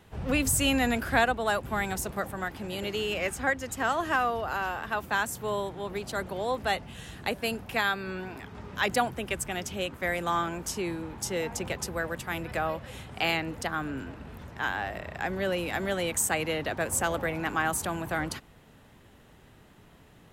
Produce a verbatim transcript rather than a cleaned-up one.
We've seen an incredible outpouring of support from our community. It's hard to tell how uh, how fast we'll we'll reach our goal, but I think um, I don't think it's going to take very long to to to get to where we're trying to go, and um, uh, I'm really I'm really excited about celebrating that milestone with our entire